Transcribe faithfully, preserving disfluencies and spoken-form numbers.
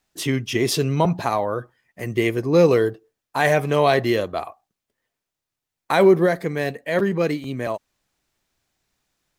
to Jason Mumpower and David Lillard, I have no idea about. I would recommend everybody email